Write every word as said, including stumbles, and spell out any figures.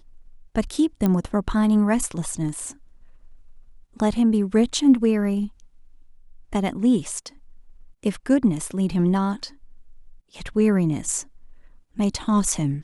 but keep them with repining restlessness. Let him be rich and weary, that at least, if goodness lead him not, yet weariness may toss him